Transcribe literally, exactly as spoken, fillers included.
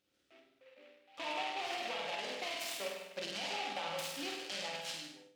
Como puedes guardar el texto, primero damos clic en Archivo.